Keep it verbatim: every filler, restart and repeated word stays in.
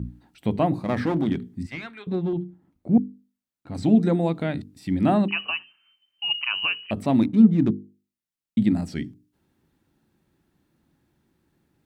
что там хорошо будет. Землю дадут, ку... козу для молока, семена от самой Индии до наций.